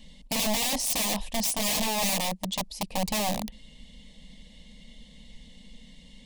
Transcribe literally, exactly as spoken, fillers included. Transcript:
In a voice soft as slow water, the gypsy continued.